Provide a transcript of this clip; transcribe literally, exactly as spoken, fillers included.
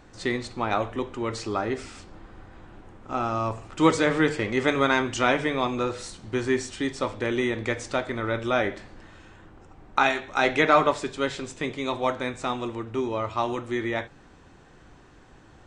changed my outlook towards life, uh, towards everything. Even when I'm driving on the busy streets of Delhi and get stuck in a red light, I, I get out of situations thinking of what the ensemble would do or how would we react.